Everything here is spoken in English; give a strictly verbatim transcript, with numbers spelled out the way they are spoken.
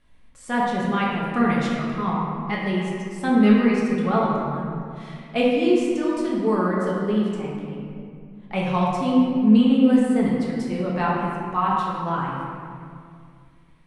such as might have furnished her home, at least some memories to dwell upon, a few stilted words of leave-taking, a halting, meaningless sentence or two about his botch of life.